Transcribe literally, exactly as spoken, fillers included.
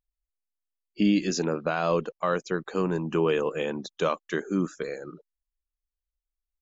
He is an avowed Arthur Conan Doyle and Doctor Who fan.